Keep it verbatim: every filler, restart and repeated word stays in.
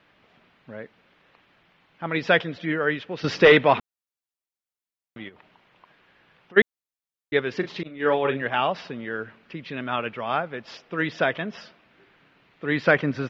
right? How many seconds do you, are you supposed to stay behind you? Three. You have a sixteen-year-old in your house and you're teaching him how to drive. It's three seconds. Three seconds is